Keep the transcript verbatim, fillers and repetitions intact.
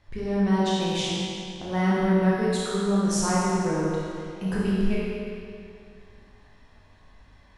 Pure imagination, a land where nuggets grew on the side of the road and could be picked